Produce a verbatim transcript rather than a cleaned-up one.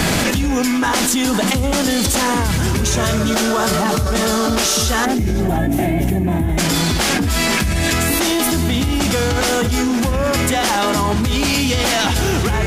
You were mine till the end of time. Wish I knew what happened. Wish I knew I'd make you mine. Since the big girl you worked out on me, yeah. Right